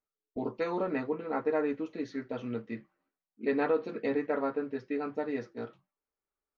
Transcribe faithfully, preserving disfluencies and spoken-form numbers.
Urteurren egunean atera dituzte isiltasunetik, Lenarotzen herritar baten testigantzari esker.